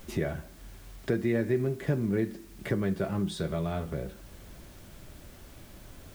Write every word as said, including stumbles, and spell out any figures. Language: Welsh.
Tia, dydy e ddim yn cymryd cymaint o amser fel arfer.